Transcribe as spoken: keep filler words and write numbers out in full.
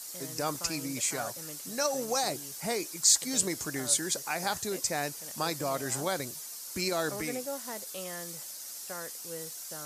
The dumb T V show. Uh, no way. Hey, excuse me, producers. I have to attend my daughter's wedding. B R B. We're going to go ahead and start with... Um,